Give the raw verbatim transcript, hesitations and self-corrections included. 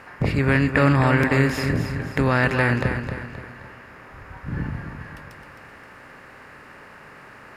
He went on holidays to Ireland.